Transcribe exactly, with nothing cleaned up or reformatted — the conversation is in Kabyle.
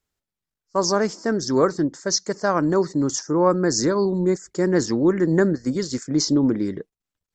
Taẓrigt tamezwarut n tfaska taɣelnawt n usefru amaziɣ iwmi fkan azwel n amedyez Iflisen umellil.